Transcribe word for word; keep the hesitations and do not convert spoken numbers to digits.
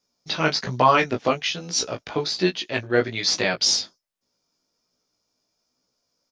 Sometimes combine the functions of postage and revenue stamps.